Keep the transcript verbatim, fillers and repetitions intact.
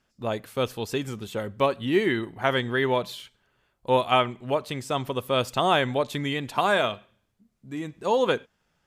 like first four seasons of the show, but you having rewatched or um, watching some for the first time, watching the entire, the all of it.